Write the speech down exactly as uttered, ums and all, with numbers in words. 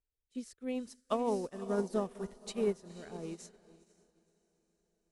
She screams "Oh!" and runs off with tears in her eyes.